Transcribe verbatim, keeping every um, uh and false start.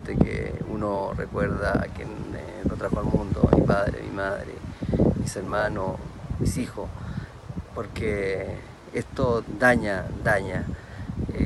que uno recuerda a quien eh, lo trajo al mundo, a mi padre, mi madre, mis hermanos, mis hijos, porque esto daña, daña.